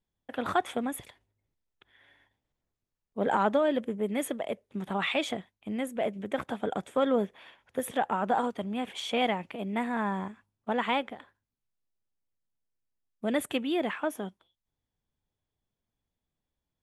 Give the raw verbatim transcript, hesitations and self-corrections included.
لكن الخطف مثلا، والاعضاء اللي ب- الناس بقت متوحشة، الناس بقت بتخطف الاطفال وت- وتسرق اعضائها وترميها في الشارع كأنها ولا حاجة. وناس كبيرة حصل.